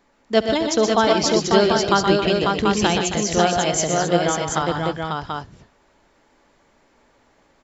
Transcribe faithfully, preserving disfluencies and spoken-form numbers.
The plan so far is to build a path between the two sites as well as an underground path.